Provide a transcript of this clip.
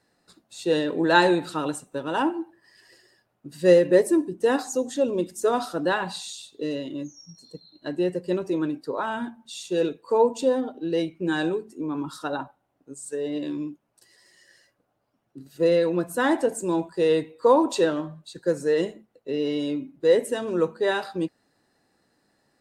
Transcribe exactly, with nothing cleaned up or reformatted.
שאולי הוא יבחר לספר עליו, ובעצם פיתח סוג של מקצוע חדש, עדי יתקן אותי אם אני טועה, של קואוצ'ר להתנהלות עם המחלה. אז, והוא מצא את עצמו כקואוצ'ר שכזה, בעצם לוקח